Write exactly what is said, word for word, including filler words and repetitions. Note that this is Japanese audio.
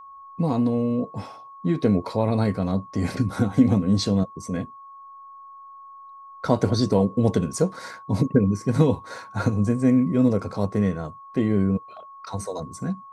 まあ、あの、言うても変わらないかなっていうのが今の印象なんですね。変わってほしいとは思ってるんですよ。思ってるんですけど、あの、全然世の中変わってねえなっていう感想なんですね。